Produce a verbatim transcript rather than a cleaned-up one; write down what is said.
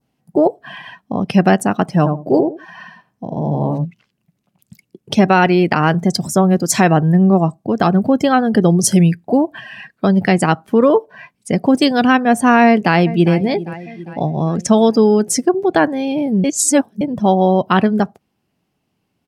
어 개발자가 되었고 어 개발이 나한테 적성에도 잘 맞는 것 같고 나는 코딩하는 게 너무 재밌고 그러니까 이제 앞으로 이제 코딩을 하며 살 나의 미래는 어 적어도 지금보다는 훨씬 더 아름답고